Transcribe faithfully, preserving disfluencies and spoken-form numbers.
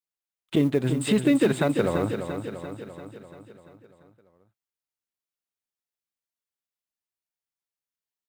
Qué interesante. Sí, está interesante, la verdad.